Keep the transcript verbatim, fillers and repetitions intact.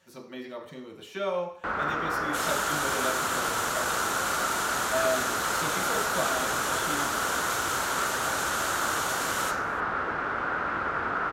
this amazing opportunity with the show, and they basically try to do what they like to do. And so she starts crying. She